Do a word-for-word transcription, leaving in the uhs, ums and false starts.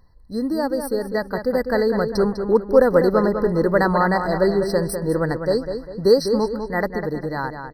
இந்தியாவை சேர்ந்த கட்டிடக்கலை மற்றும் உட்புற வடிவமைப்பு நிறுவனமான எவல்யூஷன்ஸ் நிறுவனத்தை தேஷ்முக் நடத்தி வருகிறார்.